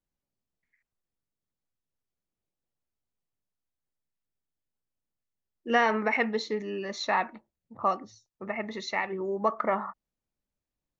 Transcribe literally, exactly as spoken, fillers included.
لا، ما بحبش الشعبي خالص، ما بحبش الشعبي وبكره.